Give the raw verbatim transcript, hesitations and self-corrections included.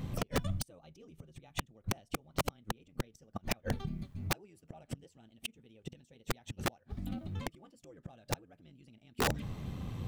So ideally, for this reaction to work best, you'll want to find reagent-grade silicon powder. I will use the product from this run in a future video to demonstrate its reaction with water. If you want to store your product, I would recommend using an ampule.